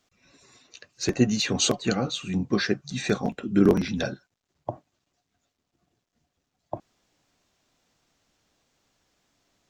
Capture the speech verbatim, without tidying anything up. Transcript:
Cette édition sortira sous une pochette différente de l'original.